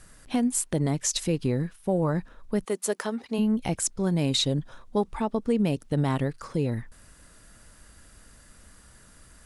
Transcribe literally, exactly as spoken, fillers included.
Hence, the next figure, four, with its accompanying explanation, will probably make the matter clear.